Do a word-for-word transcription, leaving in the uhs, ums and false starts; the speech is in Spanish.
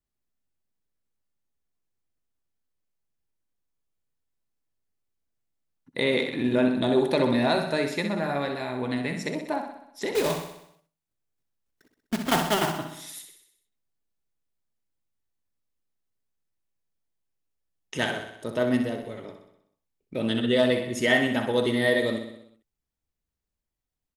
Eh, ¿no, no le gusta la humedad? ¿Está diciendo la, la bonaerense esta? ¿Serio? Claro, totalmente de acuerdo. Donde no llega electricidad ni tampoco tiene aire acondicionado.